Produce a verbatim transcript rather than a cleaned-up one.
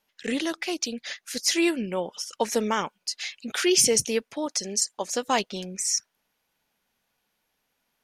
Relocating Fortriu north of the Mount increases the importance of the Vikings.